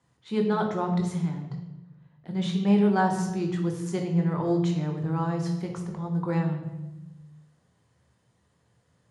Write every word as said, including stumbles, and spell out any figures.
She had not dropped his hand, and as she made her last speech was sitting in her old chair with her eyes fixed upon the ground.